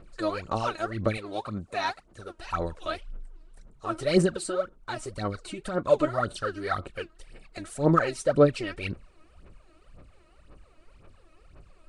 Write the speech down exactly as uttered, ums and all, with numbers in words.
What's going on, everybody, and welcome back to the Power Play. On today's episode, I sit down with two-time open heart surgery occupant and former N C double A champion